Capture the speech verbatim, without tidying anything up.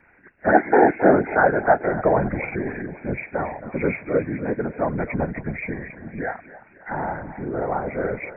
And they're so excited that they're going to see this film. Because he's making a film that meant to be seen. Yeah. And you realize there's